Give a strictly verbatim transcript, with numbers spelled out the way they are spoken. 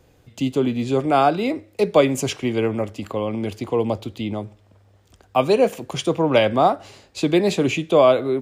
titoli di giornali e poi inizio a scrivere un articolo, il mio articolo mattutino. Avere questo problema, sebbene sia riuscito a